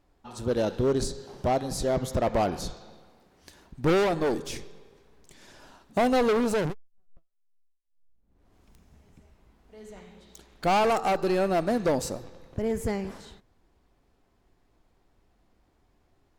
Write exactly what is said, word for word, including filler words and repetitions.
Os vereadores para iniciarmos os trabalhos. Boa noite. Ana Luísa. Presente. Carla Adriana Mendonça. Presente.